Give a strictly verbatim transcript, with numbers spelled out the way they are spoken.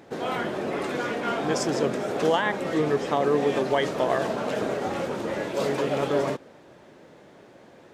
This is a black Bruner powder with a white bar. There's another one.